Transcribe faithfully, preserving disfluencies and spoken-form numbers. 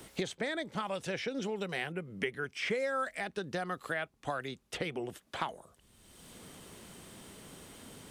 Hispanic politicians will demand a bigger chair at the Democrat Party table of power.